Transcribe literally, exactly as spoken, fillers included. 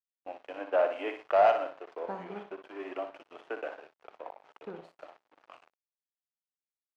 ممکنه در یک قرن اتفاق بیفته، توی ایران تو دو سه دهه اتفاق بیفته.